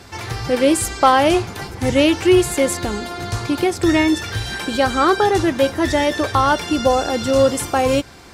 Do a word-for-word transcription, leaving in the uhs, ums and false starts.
Respiratory system. ठीक है students, यहाँ पर अगर देखा जाए तो आपकी जो रिस्पायरेटरी